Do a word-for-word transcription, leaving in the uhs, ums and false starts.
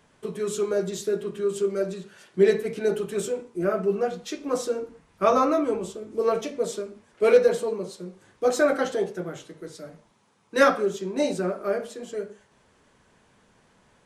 tutuyorsun, mecliste tutuyorsun, meclis milletvekiline tutuyorsun. Ya bunlar çıkmasın. Hala anlamıyor musun? Bunlar çıkmasın. Böyle ders olmasın. Baksana kaç tane kitap açtık vesaire. Ne yapıyoruz şimdi? Ne izah? Hepsini söyle.